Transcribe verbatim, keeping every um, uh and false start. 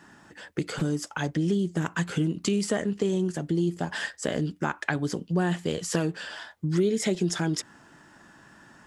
because I believed that I couldn't do certain things. I believed that certain, like, I wasn't worth it. So really taking time to